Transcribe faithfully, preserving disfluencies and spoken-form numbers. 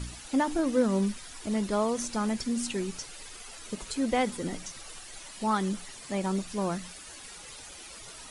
An upper room in a dull Stoniton street, with two beds in it. One laid on the floor.